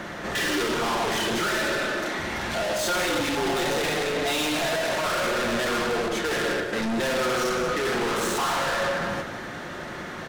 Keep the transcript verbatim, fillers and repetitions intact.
to accomplish the trip. Uh, so many people, they aim at the target and never pull the trigger. They never hear the word fire.